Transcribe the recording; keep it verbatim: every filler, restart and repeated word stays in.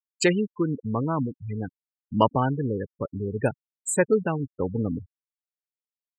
ꯆꯍꯤ ꯀꯨꯟ ꯃꯉꯥꯃꯨꯛ ꯍꯦꯟꯅ ꯃꯄꯥꯟꯗ ꯂꯩꯔꯛꯄ ꯂꯣꯏꯔꯒ ꯁꯦꯇꯜ ꯗꯥꯎꯟ ꯇꯧꯕ ꯉꯝꯃꯤ꯫